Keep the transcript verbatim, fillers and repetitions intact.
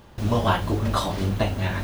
เมื่อวานกูเพิ่งขอมึงแต่งงาน